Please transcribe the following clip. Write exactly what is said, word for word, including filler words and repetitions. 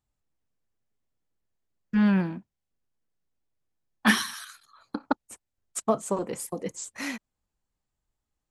うん。そう、そうですそうです。